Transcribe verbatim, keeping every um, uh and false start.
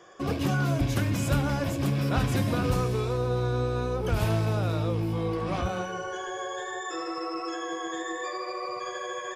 The countrysides, I took my lover out for a ride.